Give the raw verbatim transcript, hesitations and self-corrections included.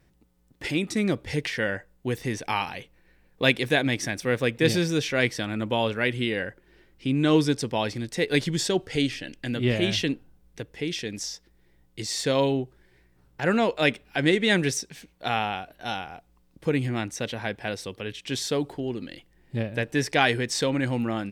painting a picture with his eye. Like, if that makes sense. Where if, like, this yeah. is the strike zone and the ball is right here, he knows it's a ball. He's going to take... Like, he was so patient. And the yeah. patient, the patience is so... I don't know. Like, maybe I'm just uh, uh, putting him on such a high pedestal, but it's just so cool to me yeah. that this guy who hit so many home runs